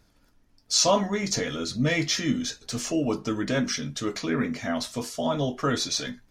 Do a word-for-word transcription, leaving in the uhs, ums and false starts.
Some retailers may choose to forward the redemption to a clearinghouse for final processing.